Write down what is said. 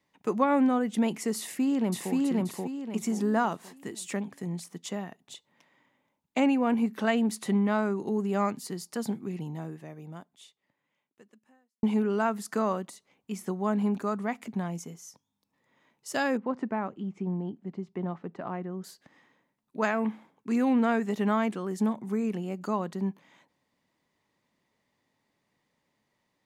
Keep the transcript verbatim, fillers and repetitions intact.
But while knowledge makes us feel important, feel important it is love that strengthens the church. Anyone who claims to know all the answers doesn't really know very much. But the person who loves God is the one whom God recognises. So, what about eating meat that has been offered to idols? Well, we all know that an idol is not really a god, and